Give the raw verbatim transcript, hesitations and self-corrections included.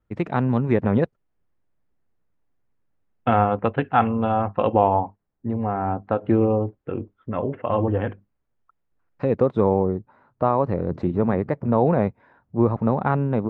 Thì thích ăn món Việt nào nhất? À, ta thích ăn ờ, phở bò, nhưng mà ta chưa tự nấu phở bao giờ hết. Thế thì tốt rồi. Tao có thể chỉ cho mày cái cách nấu này. Vừa học nấu ăn này,